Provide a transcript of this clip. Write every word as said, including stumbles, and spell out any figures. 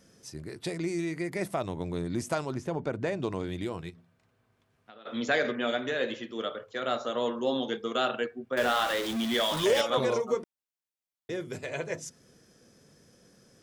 Sì, cioè, li, che, che fanno con quelli? Li stiamo, li stiamo perdendo nove milioni? Allora, mi sa che dobbiamo cambiare dicitura, perché ora sarò l'uomo che dovrà recuperare i milioni. L'uomo che recupera... È vero, adesso...